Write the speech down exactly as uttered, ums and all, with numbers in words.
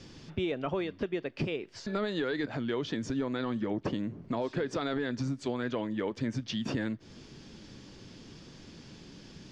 变，然后也特别的 caves。那边有一个很流行是用那种游艇，然后可以在那边就是做那种游艇是几天。